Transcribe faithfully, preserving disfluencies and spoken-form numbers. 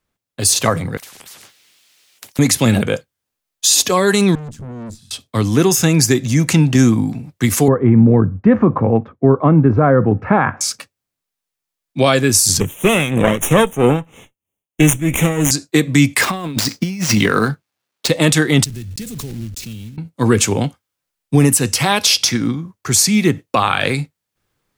as starting rituals. Let me explain that a bit. Starting rituals are little things that you can do before a more difficult or undesirable task. Why this is a thing, why it's helpful, is because it becomes easier to enter into the difficult routine or ritual when it's attached to, preceded by,